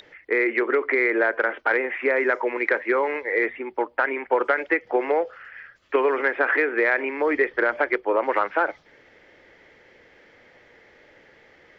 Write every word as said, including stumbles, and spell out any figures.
eh, yo creo que la transparencia y la comunicación es import- tan importante como todos los mensajes de ánimo y de esperanza que podamos lanzar.